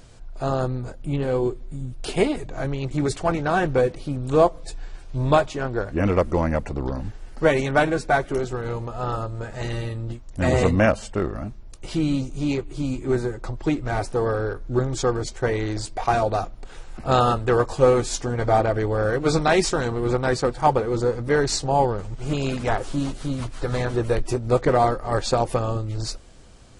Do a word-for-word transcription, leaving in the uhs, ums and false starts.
um, you know, kid. I mean, he was twenty-nine, but he looked much younger. He ended up going up to the room. Right, he invited us back to his room, um, and, and it was and a mess too, right? He he he. It was a complete mess. There were room service trays piled up. Um, there were clothes strewn about everywhere. It was a nice room. It was a nice hotel, but it was a, a very small room. He yeah he he demanded that to look at our our cell phones.